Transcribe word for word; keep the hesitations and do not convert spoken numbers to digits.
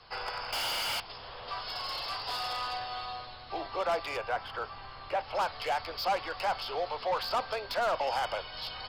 Ooh, good idea, Dexter. Get Flapjack inside your capsule before something terrible happens.